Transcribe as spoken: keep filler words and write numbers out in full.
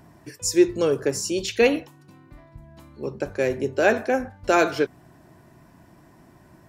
цветной косичкой. Вот такая деталька. Также